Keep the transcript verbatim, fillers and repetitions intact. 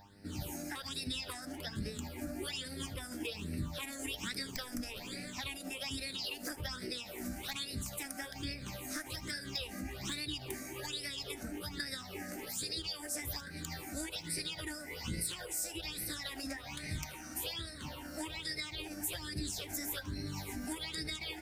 아버지 내 마음 가운데 우리 영혼 가운데 하나님 우리 가정 가운데 하나님 내가 일하는 일터 가운데 하나님 직장 가운데 학교 가운데 하나님 우리가 있는 곳곳마다 주님이 오셔서 우리 주님으로 채우시기를 소원합니다. 주여 오늘도 나를 채워주시옵소서. 오늘도 나를